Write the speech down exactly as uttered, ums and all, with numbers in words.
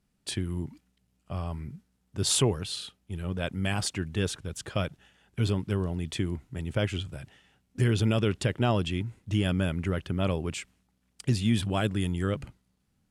to um, the source, you know, that master disc that's cut. There's a, there were only two manufacturers of that. There's another technology, D M M, direct to metal, which is used widely in Europe